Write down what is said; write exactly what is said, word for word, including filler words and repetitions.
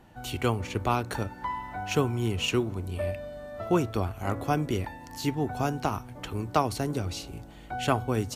体重十八克，寿命十五年，喙短而宽扁，基部宽大，呈倒三角形，上喙